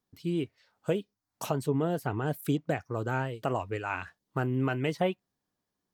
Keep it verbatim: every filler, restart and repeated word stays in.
ที่เฮ้ยคอน sumer สามารถฟีดแบ็กเราได้ตลอดเวลามันมันไม่ใช่